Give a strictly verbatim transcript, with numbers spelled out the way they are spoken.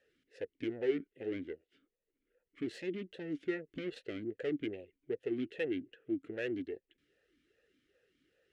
September Oliver proceeded to Ethiopia, staying the company with the lieutenant who commanded it.